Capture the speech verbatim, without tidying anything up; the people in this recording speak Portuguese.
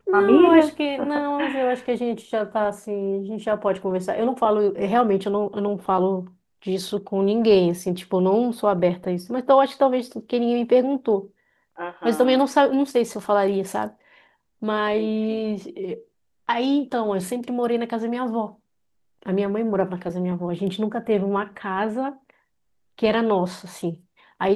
Não, eu Família? acho que não, mas eu acho que a gente já tá assim, a gente já pode conversar. Eu não falo, realmente, eu não, eu não falo disso com ninguém, assim, tipo, eu não sou aberta a isso. Mas então, eu acho que talvez porque ninguém me perguntou. Mas também eu Aham. não, sa- não sei se eu falaria, sabe? Entendi. Mas eh, aí então, eu sempre morei na casa da minha avó. A minha mãe morava na casa da minha avó. A gente nunca teve uma casa que era nossa, assim. Aí